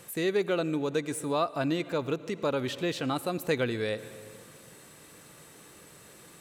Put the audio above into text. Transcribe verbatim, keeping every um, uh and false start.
ಸೇವೆಗಳನ್ನು ಒದಗಿಸುವ ಅನೇಕ ವೃತ್ತಿಪರ ವಿಶ್ಲೇಷಣಾ ಸಂಸ್ಥೆಗಳಿವೆ.